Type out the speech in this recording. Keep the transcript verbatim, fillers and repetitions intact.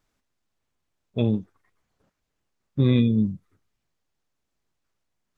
うん。うん。